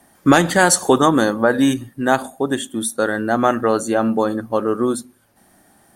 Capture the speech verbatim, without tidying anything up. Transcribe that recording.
من که از خدامه ولی نه خودش دوست داره نه من راضیم با این حال و روز